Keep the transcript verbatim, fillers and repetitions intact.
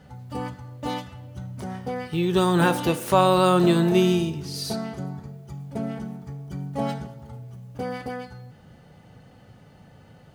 You don't have to fall on your knees.